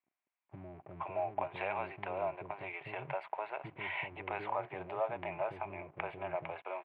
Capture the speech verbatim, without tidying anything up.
como consejos y todo, de dónde conseguir ciertas cosas. Y pues cualquier duda que tengas también pues me la puedes preguntar.